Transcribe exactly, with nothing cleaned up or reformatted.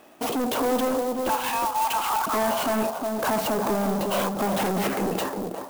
Methode, dafür wurde von Arthur Casablanca weiterentwickelt.